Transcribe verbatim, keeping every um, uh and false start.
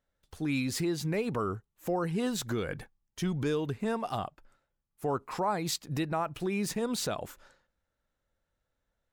please his neighbor for his good, to build him up. For Christ did not please himself,